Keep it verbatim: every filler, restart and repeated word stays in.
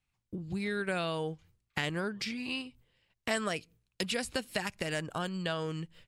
weirdo energy. And like just the fact that an unknown